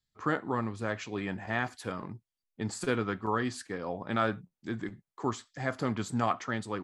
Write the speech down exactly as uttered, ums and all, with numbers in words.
print run was actually in halftone instead of the grayscale. And I, of course, halftone does not translate